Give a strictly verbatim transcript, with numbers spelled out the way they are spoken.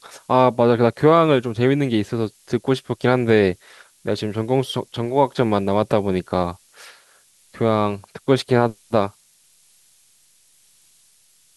아, 맞아. 나 교양을 좀 재밌는 게 있어서 듣고 싶었긴 한데, 내가 지금 전공, 수- 전공학점만 남았다 보니까 교양 듣고 싶긴 하다.